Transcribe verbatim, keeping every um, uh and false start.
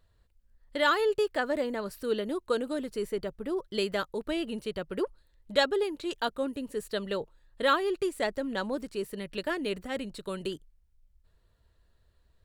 Royalty cover అయిన వస్తువులను కొనుగోలు చేసేటప్పుడు లేదా ఉపయోగించేటప్పుడు, డబుల్ ఎంట్రీ అకౌంటింగ్ సిస్టమ్లో రాయల్టీ శాతం నమోదు చేసినట్లుగా నిర్ధారించుకోండి.